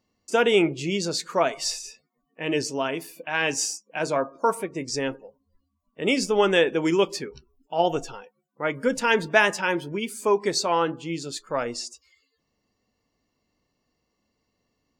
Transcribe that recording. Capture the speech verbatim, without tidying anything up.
studying Jesus Christ and his life as, as our perfect example. And he's the one that, that we look to all the time, right? Good times, bad times, we focus on Jesus Christ.